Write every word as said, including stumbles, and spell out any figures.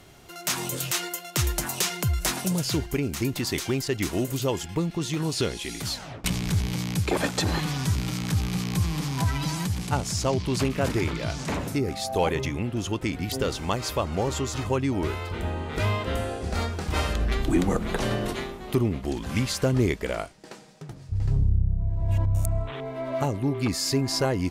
Uma surpreendente sequência de roubos aos bancos de Los Angeles. Give it to me. Assaltos em cadeia. E a história de um dos roteiristas mais famosos de Hollywood. We work. Trumbo Lista Negra. Alugue sem sair.